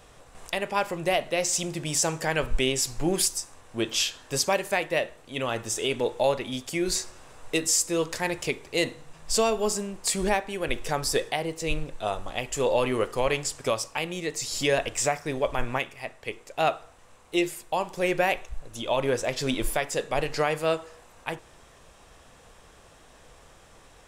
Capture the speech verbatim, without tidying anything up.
And apart from that, there seemed to be some kind of bass boost, which, despite the fact that, you know, I disabled all the E Qs, it still kind of kicked in. So I wasn't too happy when it comes to editing uh, my actual audio recordings, because I needed to hear exactly what my mic had picked up. If on playback, the audio is actually affected by the driver, I